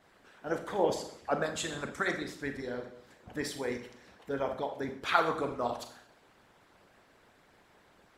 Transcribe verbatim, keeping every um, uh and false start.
And of course, I mentioned in a previous video this week that I've got the Paragon knot